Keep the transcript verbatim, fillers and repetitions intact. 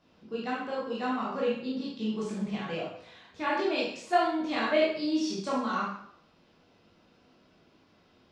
规工倒规工嘛有可能引起筋骨酸痛了。听即个酸痛要医是创嘛？